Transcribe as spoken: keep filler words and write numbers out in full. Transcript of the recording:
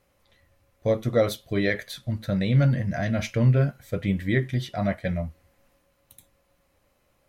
Portugals Projekt "Unternehmen in einer Stunde" verdient wirklich Anerkennung.